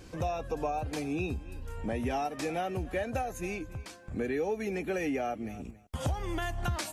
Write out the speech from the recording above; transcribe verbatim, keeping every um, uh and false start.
ਦਾ ਇਤਬਾਰ ਨਹੀਂ, ਮੈਂ ਯਾਰ ਜਿਨ੍ਹਾਂ ਨੂੰ ਕਹਿੰਦਾ ਸੀ ਮੇਰੇ ਉਹ ਵੀ ਨਿਕਲੇ ਯਾਰ ਨਹੀਂ।